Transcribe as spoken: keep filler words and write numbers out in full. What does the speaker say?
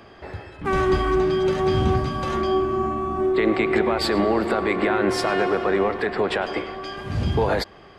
जिनकी कृपा से मूर्ता विज्ञान सागर में परिवर्तित हो जाती, वो है